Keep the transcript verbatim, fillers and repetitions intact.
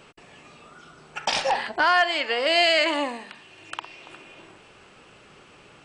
अरे रे